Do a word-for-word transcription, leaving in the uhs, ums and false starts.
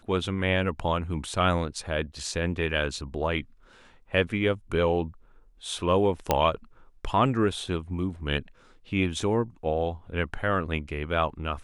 was a man upon whom silence had descended as a blight, heavy of build, slow of thought, ponderous of movement. He absorbed all and apparently gave out nothing.